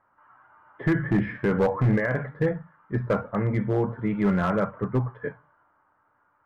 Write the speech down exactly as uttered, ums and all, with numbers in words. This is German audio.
Typisch für Wochenmärkte ist das Angebot regionaler Produkte.